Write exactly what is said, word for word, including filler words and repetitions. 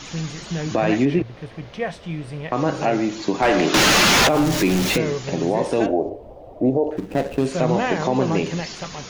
means it's no By using because we're just using it. Ahmad Arif Suhaimi, Thumb Bing Chin, and Walter Wood. We hope to capture so some of the common names.